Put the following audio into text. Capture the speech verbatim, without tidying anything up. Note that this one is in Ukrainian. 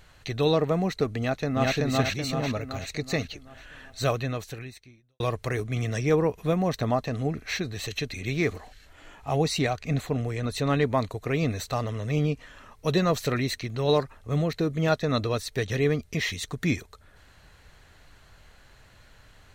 Ті долар ви можете обміняти на шістдесят вісім американських центів. За один австралійський долар при обміні на євро ви можете мати нуль цілих шістдесят чотири євро. А ось як інформує Національний банк України станом на нині, один австралійський долар ви можете обміняти на двадцять п'ять гривень і шість копійок.